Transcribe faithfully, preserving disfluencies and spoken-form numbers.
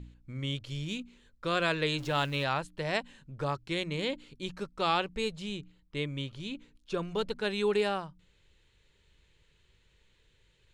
मिगी घरा लेई जाने आस्तै गाह्कै ने इक कार भेजी ते मिगी चंभत करी ओड़ेआ।